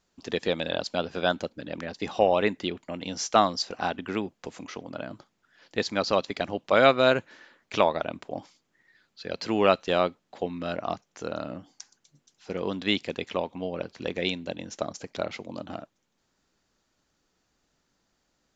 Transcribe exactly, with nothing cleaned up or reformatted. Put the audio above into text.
inte det felmeddelande som jag hade förväntat mig, nämligen att vi har inte gjort någon instans för add group på funktionen än. Det som jag sa att vi kan hoppa över klagar den på. Så jag tror att jag kommer att, för att undvika det klagomålet, lägga in den instansdeklarationen här.